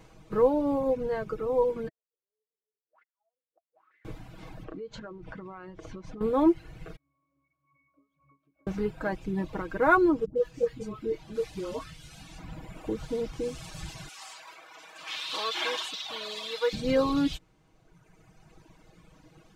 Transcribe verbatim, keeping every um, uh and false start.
огромный, огромный. Вечером открывается в основном развлекательные программы. Вот видео вкусненький. Вот пиво делают.